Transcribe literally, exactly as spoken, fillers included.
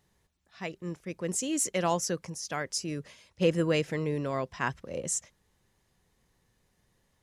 heightened frequencies, it also can start to pave the way for new neural pathways.